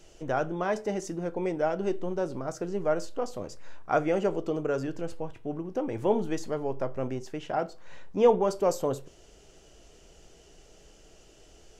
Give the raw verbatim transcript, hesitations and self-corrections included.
mas tem sido recomendado o retorno das máscaras em várias situações. Avião já voltou no Brasil, transporte público também. Vamos ver se vai voltar para ambientes fechados. Em algumas situações,